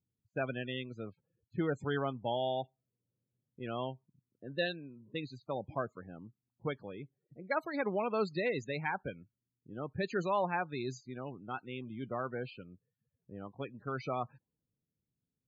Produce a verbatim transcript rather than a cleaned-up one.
seven innings of two or three run ball, you know, and then things just fell apart for him quickly. And Guthrie had one of those days. They happen. You know, pitchers all have these, you know, not named Yu Darvish and, you know, Clayton Kershaw.